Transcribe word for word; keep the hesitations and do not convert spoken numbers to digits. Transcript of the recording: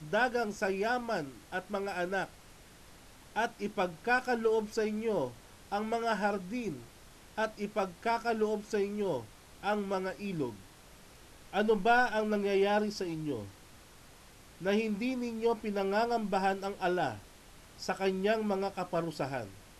dagang sayaman at mga anak, at ipagkakaloob sa inyo ang mga hardin, at ipagkakaloob sa inyo ang mga ilog. Ano ba ang nangyayari sa inyo, na hindi ninyo pinangangambahan ang ala sa kanyang mga kaparusahan?